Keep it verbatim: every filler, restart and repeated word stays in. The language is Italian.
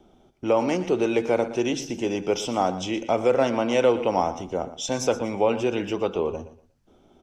L'aumento delle caratteristiche dei personaggi avverrà in maniera automatica, senza coinvolgere il giocatore.